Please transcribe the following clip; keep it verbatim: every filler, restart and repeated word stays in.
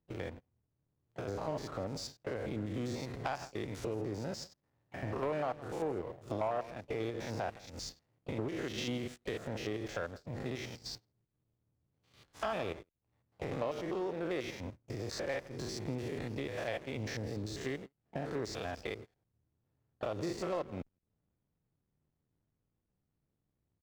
As a consequence, they're using capacity in show business and growing our portfolio of large and tailored transactions in which we achieve differentiated terms and conditions. Finally, technological innovation is expected to significantly affect the insurance industry and the risk landscape. Uh, this development